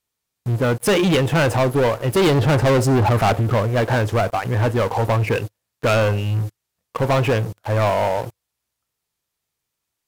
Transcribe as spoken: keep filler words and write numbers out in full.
你的这一连串的操作，哎，这一连串的操作是合法闭扣，应该看得出来吧？因为它只有 call function 跟 call function 还有